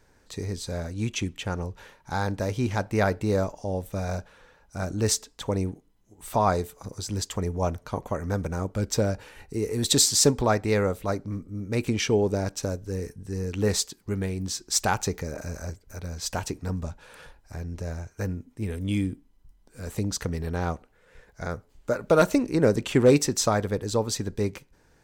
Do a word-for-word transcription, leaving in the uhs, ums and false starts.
to his uh, YouTube channel, and uh, he had the idea of uh, uh, list twenty-five. It was list twenty-one. Can't quite remember now, but uh, it, it was just a simple idea of like m- making sure that uh, the the list remains static at, at, at a static number, and uh, then you know new uh, things come in and out. Uh, but but I think you know the curated side of it is obviously the big